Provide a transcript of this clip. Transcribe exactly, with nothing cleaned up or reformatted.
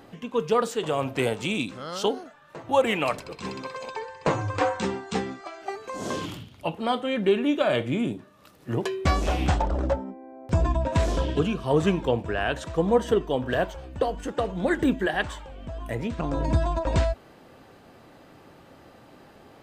Society को जड़ से जानते हैं जी, सो वरी नॉट। अपना तो ये डेली का है जी। लो वो जी, housing complex, commercial complex, top से टॉप मल्टीप्लेक्स है जी।